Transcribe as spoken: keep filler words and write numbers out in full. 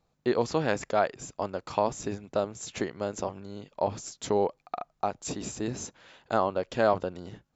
it also has guides on the cause symptoms treatments of knee osteoarthritis and on the care of the knee